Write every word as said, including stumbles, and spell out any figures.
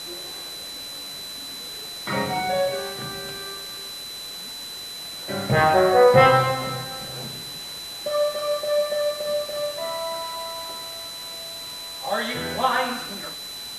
Are you blind when you're